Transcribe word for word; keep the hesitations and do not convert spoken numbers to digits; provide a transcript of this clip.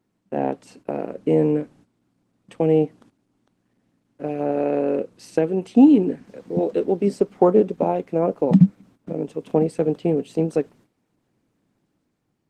that uh, in twenty seventeen, it will, it will be supported by Canonical um, until twenty seventeen, which seems like